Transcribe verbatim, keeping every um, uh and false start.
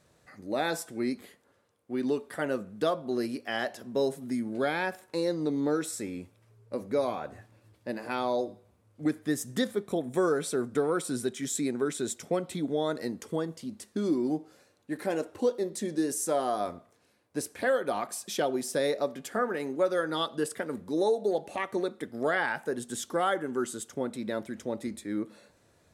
Last week, we looked kind of doubly at both the wrath and the mercy of God, and how with this difficult verse, or verses that you see in verses twenty-one and twenty-two, you're kind of put into this uh, this paradox, shall we say, of determining whether or not this kind of global apocalyptic wrath that is described in verses twenty down through twenty-two